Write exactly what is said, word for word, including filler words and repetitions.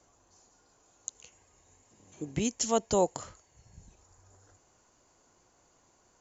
битва ток